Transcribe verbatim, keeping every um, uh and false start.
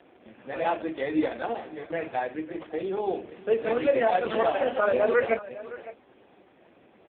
मैंने आपसे कह दिया ना कि मैं डायबिटिक नहीं हूँ।